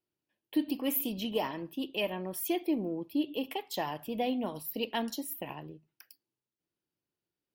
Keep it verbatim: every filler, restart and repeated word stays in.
Tutti questi giganti erano sia temuti e cacciati dai nostri ancestrali.